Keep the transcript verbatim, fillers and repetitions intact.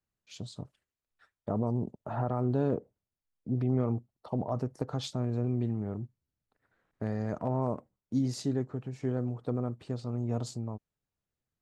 açıkçası. Ya ben herhalde bilmiyorum, tam adetle kaç tane izledim bilmiyorum. Ee, ama iyisiyle kötüsüyle muhtemelen piyasanın yarısından.